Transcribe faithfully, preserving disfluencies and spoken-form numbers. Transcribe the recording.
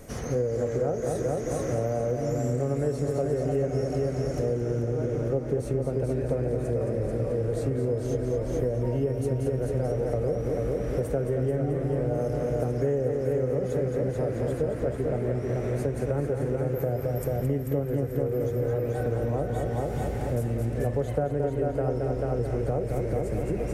eh, natural. Eh, no només ens faltarien els roques i cinquanta mil tones de, de residus que anirien sense tractar abocador. Estalviaríem eh, també euros sense més altres, pràcticament cent setanta a setanta mil tones de C O dos anuals. L'aposta mediambiental és brutal.